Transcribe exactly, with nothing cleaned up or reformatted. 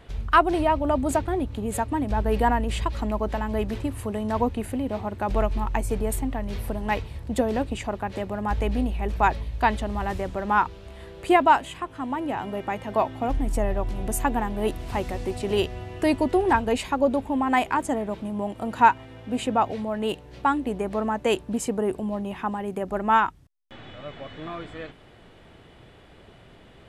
Abuni yagulo bujaknani kiri jakmani bagai ganani sakhamnogo talangai bithi fuloi nogo kifili rohorka borokno I C D S center ni furangnai Joyloki Sarkar Deborma te bini helper Kanchanmala Deborma Phiaba sakhamanya angai paithago khoroknai chererokni basaganangai phaika tichili tui kutung nangai sago dukhu manai acharerokni mung angkha Bishiba umorni Pangti Deborma te Bisibri umorni Hamari Deborma